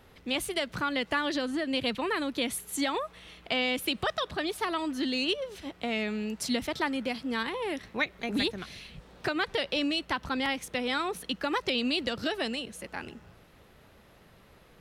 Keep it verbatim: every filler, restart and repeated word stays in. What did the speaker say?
Merci de prendre le temps aujourd'hui de venir répondre à nos questions. Euh, c'est pas ton premier salon du livre. Euh, tu l'as fait l'année dernière. Oui, exactement. Oui. Comment tu as aimé ta première expérience et comment tu as aimé de revenir cette année?